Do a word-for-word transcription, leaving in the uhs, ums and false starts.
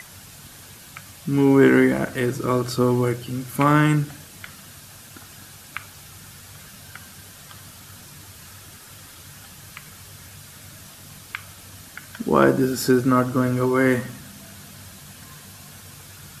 Move area is also working fine. Why this is not going away?